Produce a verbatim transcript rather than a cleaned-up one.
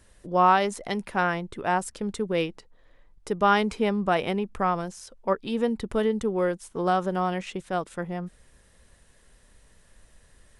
wise and kind to ask him to wait, to bind him by any promise, or even to put into words the love and honor she felt for him.